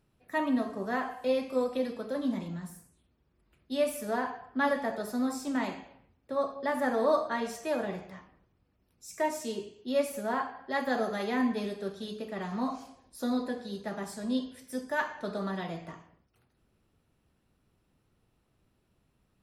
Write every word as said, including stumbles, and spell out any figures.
神の子が栄光を受けることになります。イエスはマルタとその姉妹とラザロを愛しておられた。しかしイエスはラザロが病んでいると聞いてからも、その時いた場所にふつかとどまられた。